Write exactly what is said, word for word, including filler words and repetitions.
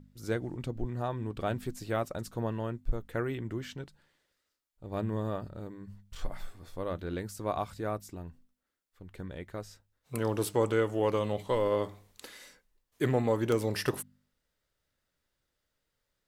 sehr gut unterbunden haben. Nur dreiundvierzig Yards, eins Komma neun per Carry im Durchschnitt. Da war nur, ähm, was war da? Der längste war acht Yards lang von Cam Akers. Ja, und das war der, wo er da noch äh, immer mal wieder so ein Stück